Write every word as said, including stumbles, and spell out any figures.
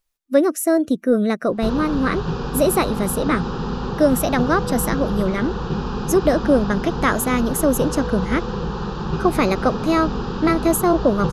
Với Ngọc Sơn thì Cường là cậu bé ngoan ngoãn, dễ dạy và dễ bảo. Cường sẽ đóng góp cho xã hội nhiều lắm, giúp đỡ Cường bằng cách tạo ra những show diễn cho Cường hát. Không phải là cộng theo, mang theo show của Ngọc